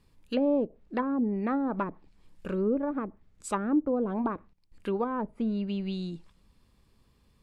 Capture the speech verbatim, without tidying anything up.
เลขด้านหน้าบัตรหรือรหัสสามตัวหลังบัตรหรือว่า ซี วี วี